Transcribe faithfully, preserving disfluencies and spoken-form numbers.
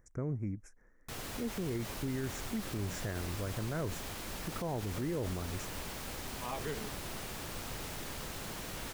stone heaps, making a clear squeaking sound like a mouse to call the real mice.